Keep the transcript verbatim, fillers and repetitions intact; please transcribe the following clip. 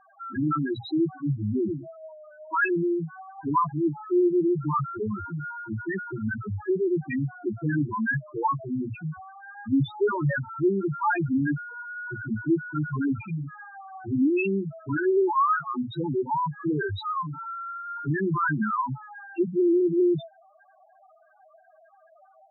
and on the seat of the beauty. Finally, cooperative created a cooperation, insisting that the fate of the case depends on that cooperation. You still have three to five minutes to complete preparation. Remain where you are until the all clear sound. Stand by now. Keep your ears